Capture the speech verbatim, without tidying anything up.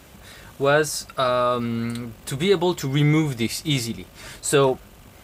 was um, to be able to remove this easily. So